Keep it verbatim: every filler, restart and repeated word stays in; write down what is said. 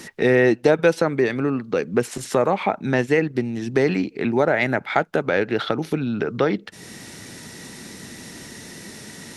آه، ده مثلا بيعملوا للدايت. بس الصراحة ما زال بالنسبة لي الورق عنب حتى بقى خلوف الدايت